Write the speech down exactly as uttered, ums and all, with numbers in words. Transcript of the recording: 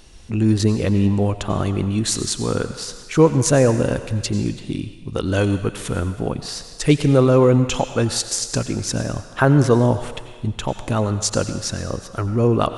losing any more time in useless words. "Shorten sail there," continued he, with a low but firm voice. "Take in the lower and topmost studding sail. Hands aloft in top gallant studding sails, and roll up